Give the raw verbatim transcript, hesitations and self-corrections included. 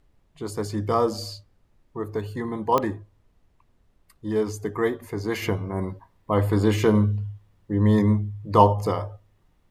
just as he does with the human body. He is the great physician, and by physician we mean doctor.